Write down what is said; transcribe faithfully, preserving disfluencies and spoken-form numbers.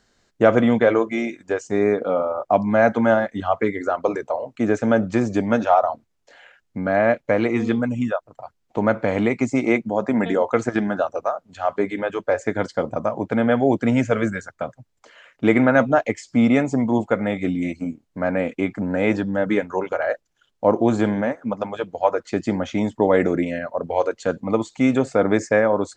या फिर यूं कह लो कि जैसे अ, अब मैं तुम्हें यहाँ पे एक एग्जांपल देता हूँ कि जैसे मैं जिस जिम में जा रहा हूँ, मैं पहले इस जिम हम्म। में नहीं जाता था। तो मैं पहले किसी एक बहुत ही हम्म। मीडियोकर से जिम में जाता था, जहाँ पे कि मैं जो पैसे खर्च करता था उतने में वो उतनी ही सर्विस दे सकता था। लेकिन मैंने अपना एक्सपीरियंस इंप्रूव करने के लिए ही मैंने एक नए जिम में भी एनरोल करा है। और उस जिम में मतलब मुझे बहुत अच्छी अच्छी मशीन्स प्रोवाइड हो रही हैं, और बहुत अच्छा मतलब उसकी जो सर्विस है और